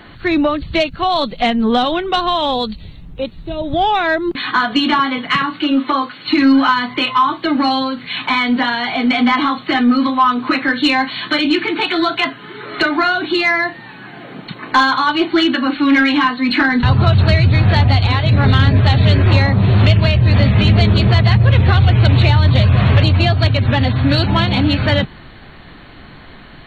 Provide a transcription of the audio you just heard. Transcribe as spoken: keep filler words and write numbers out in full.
cream won't stay cold, and lo and behold, it's so warm. Uh, V DOT is asking folks to uh, stay off the roads, and, uh, and and that helps them move along quicker here. But if you can take a look at the road here, uh, obviously the buffoonery has returned. Now, Coach Larry Drew said that adding Ramon Sessions here midway through the season, he said that could have come with some challenges, but he feels like it's been a smooth one, and he said it's